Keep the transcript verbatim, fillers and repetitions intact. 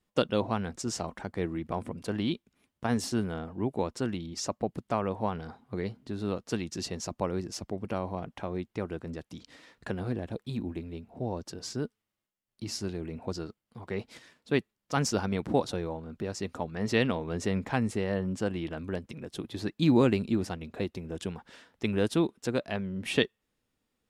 third 的话呢，至少它可以 rebound from 这里。但是呢，如果这里 support 不到的话呢 ，OK， 就是说这里之前 support 的位置 support 不到的话，它会掉得更加低，可能会来到一五零零或者是一四六零或者 OK， 所以暂时还没有破，所以我们不要先 comment 先，我们先看先这里能不能顶得住，就是一五二零、一五三零可以顶得住嘛？顶得住这个 M shape